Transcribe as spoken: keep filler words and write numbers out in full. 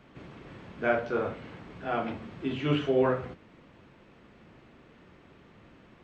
that uh, um, is used for